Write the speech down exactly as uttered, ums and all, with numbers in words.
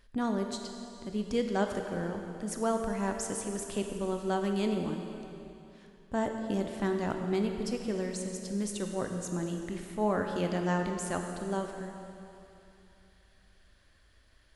acknowledged that he did love the girl, as well perhaps as he was capable of loving anyone. But he had found out many particulars as to Mister Wharton's money before he had allowed himself to love her.